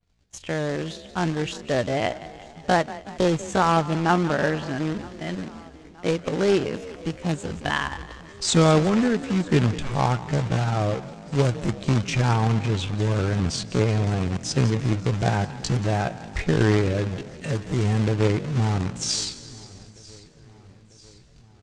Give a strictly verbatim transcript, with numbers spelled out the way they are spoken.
investors understood it, but they saw the numbers and, and they believed because of that. So I wonder if you could talk about what the key challenges were in scaling. Say if you go back to that period at the end of eight months.